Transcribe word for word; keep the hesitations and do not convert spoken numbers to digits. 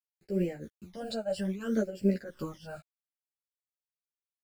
Factorial, d'onze de juliol de dos mil catorze.